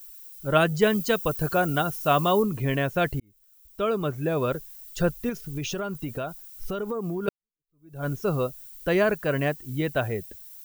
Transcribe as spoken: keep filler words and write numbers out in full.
राज्यांच्या पथकांना सामावून घेण्यासाठी तळमजल्यावर छत्तीस विश्रांतिका सर्व मूलभूत सुविधांसह तयार करण्यात येत आहेत.